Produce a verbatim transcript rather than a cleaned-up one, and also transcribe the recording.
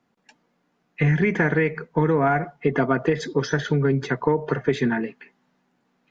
Herritarrek oro har, eta batez osasungintzako profesionalek.